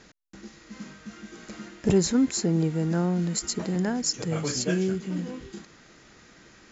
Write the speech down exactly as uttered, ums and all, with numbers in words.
презумпция невиновности двенадцатая серия